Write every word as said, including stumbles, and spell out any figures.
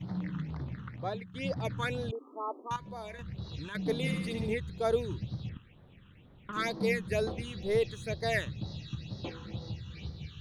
बल्कि अपन लिफाफा पर नकली चिन्हित करू अहाँ के जल्दी भेट सकै।